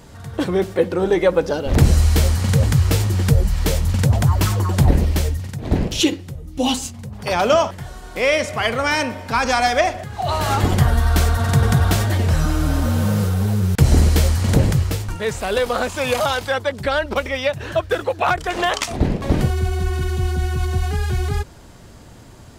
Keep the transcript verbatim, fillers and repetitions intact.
हमें पेट्रोल है क्या बचा रहा है? Shit boss. ए हेलो, ए स्पाइडरमैन कहाँ जा रहा है बे? बे साले वहां से यहाँ आते आते गांड फट गई है, अब तेरे को बाहर चढ़ना है।